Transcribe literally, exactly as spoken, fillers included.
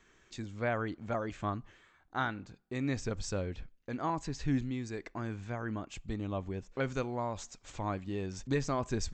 which is very, very fun. And in this episode, an artist whose music I have very much been in love with over the last five years. This artist